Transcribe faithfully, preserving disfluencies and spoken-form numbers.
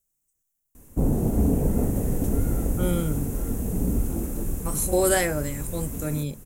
うん。魔法だよね、本当に。